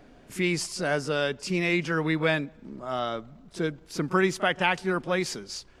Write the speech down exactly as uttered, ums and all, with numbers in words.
feasts as a teenager. We went uh, to some pretty spectacular places.